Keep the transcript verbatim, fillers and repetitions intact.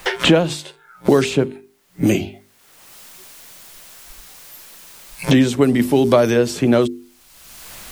Just worship me. Jesus wouldn't be fooled by this. He knows